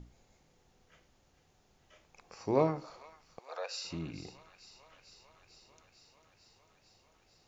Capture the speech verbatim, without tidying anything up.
флаг России.